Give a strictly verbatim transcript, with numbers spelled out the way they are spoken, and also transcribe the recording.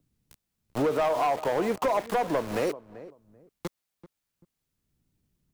without alcohol, you've got a problem, mate.